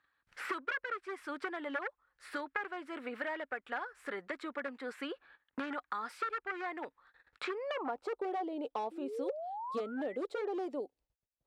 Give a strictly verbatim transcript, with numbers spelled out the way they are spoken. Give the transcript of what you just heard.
శుభ్రపరిచే సూచనలలో సూపర్వైజర్ వివరాల పట్ల శ్రద్ధ చూపడం చూసి నేను ఆశ్చర్యపోయాను. చిన్న మచ్చ కూడా లేని ఆఫీసు ఎన్నడూ చూడలేదు.